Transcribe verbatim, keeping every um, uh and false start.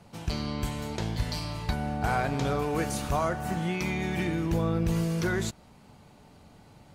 I know it's hard for you to understand.